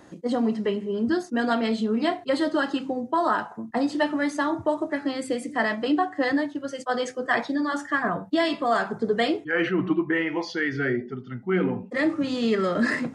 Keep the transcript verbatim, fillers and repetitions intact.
Sejam muito bem-vindos, meu nome é Júlia e hoje eu tô aqui com o Polaco. A gente vai conversar um pouco pra conhecer esse cara bem bacana que vocês podem escutar aqui no nosso canal. E aí, Polaco, tudo bem? E aí, Ju, tudo bem? E vocês aí, tudo tranquilo? Tranquilo.